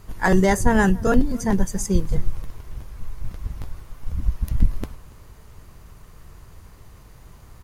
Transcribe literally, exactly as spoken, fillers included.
Aldea San Antonio y Santa Cecilia.